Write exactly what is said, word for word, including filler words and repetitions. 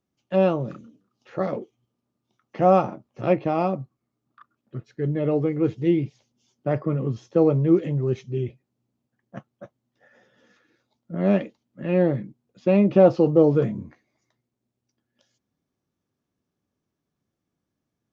Allen, Trout, Cobb, Ty Cobb. Looks good in that old English D, back when it was still a new English D. All right, Aaron, Sandcastle Building.